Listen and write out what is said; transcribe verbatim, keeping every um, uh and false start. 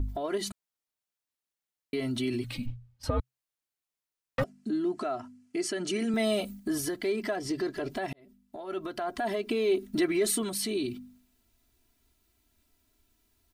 और इस इंजील लिखी। लूका इस अंजील में ज़कई का जिक्र करता है और बताता है कि जब यीशु मसीह